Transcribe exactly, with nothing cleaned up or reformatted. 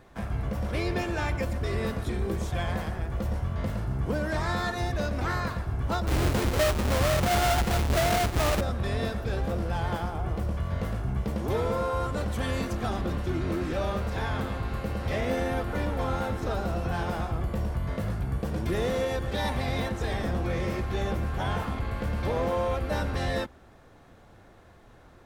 Gleaming like it's meant to shine. We're riding them high. I'm moving for the Memphis Loud. Oh, the train's coming through your town. Everyone's allowed. Lift your hands and wave them proud. Oh, the Memphis